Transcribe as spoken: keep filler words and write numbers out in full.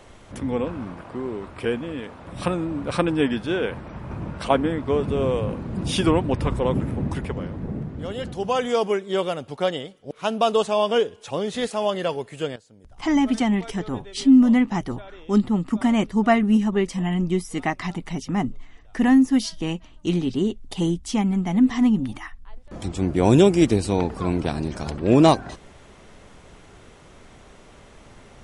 같은 거는 그 괜히 하는 하는 얘기지 감히 그 저 시도를 못할 거라 그렇게, 그렇게 봐요. 연일 도발 위협을 이어가는 북한이 한반도 상황을 전시 상황이라고 규정했습니다. 텔레비전을 켜도 신문을 봐도 온통 북한의 도발 위협을 전하는 뉴스가 가득하지만 그런 소식에 일일이 개의치 않는다는 반응입니다. 좀 면역이 돼서 그런 게 아닐까. 워낙